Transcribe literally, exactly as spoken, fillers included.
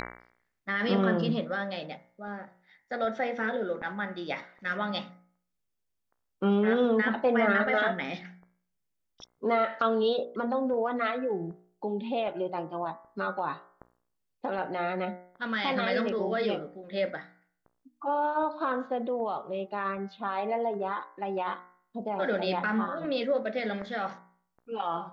น้ามีอืความคิดเห็นมว่าไงเนี่ยว่าจะรถไฟฟ้าหรือรถน้ำมันดีอะน้าว่าไงอืน้มถ้าำเป็นน้ำไปน้ำนะน้ำไปฝั่งไหนนะเอางี้มันต้องดูว่าน้าอยู่กรุงเทพหรือต่างจังหวัดมากกว่าสำหรับน้านะทำไมทำไมต้องถ้าน้าอยู่ในดูว่าอยู่กรุงเทพ กรุงเทพอะก็ความสะดวกในการใช้และระยะระยะเข้าใจก็เดี๋ยวระนี้ปั๊มยะทางก็มีทั่วประเทศแล้วไม่ใช่หรอหรอ